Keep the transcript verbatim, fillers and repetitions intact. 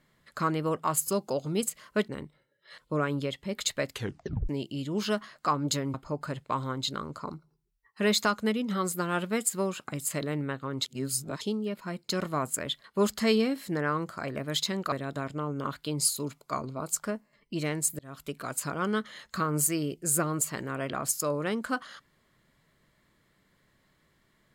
քանի որ Աստծո կողմից վճռեն, որ այն երբեք չպետք է դնի իր ուժը կամ ջնջափոքր պահանջն անգամ։ Հրեշտակներին հանձնարարվեց, որ այցելեն մեղանջի զվարին եւ հայտ ջրված էր, որ թեև նրանք այլևս չեն վերադառնալ նախկին սուրբ կալվածքը, իրենց դրախտի կացարանը, քանզի զանց են արել Աստծո օրենքը,